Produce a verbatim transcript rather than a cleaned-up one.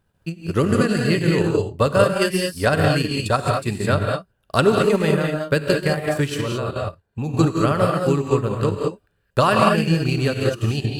రెండు వేల ఏడులో బగారియస్ యారెల్లి జాతికి చెందిన అనూహ్యమైన పెద్ద క్యాట్ ఫిష్ వల్ల ముగ్గురు ప్రాణాలు కోల్పోవడంతో కాళీ నది మీడియా దృష్టిని